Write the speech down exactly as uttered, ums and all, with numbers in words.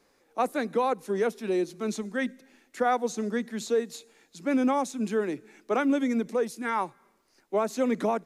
I thank God for yesterday. It's been some great travel, some great crusades. It's been an awesome journey. But I'm living in the place now where I say only God